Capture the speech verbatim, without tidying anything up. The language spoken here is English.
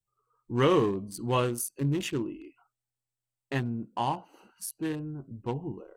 Rhodes was initially an off-spin bowler.